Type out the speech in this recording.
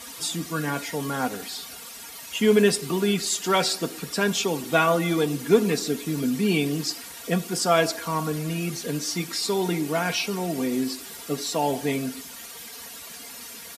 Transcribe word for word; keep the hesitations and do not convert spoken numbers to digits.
supernatural matters. Humanist beliefs stress the potential value and goodness of human beings, emphasize common needs, and seek solely rational ways of solving